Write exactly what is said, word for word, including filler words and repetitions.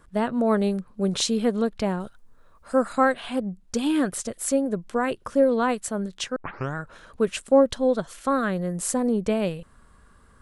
That morning, when she had looked out, her heart had danced at seeing the bright, clear lights on the church, which foretold a fine and sunny day.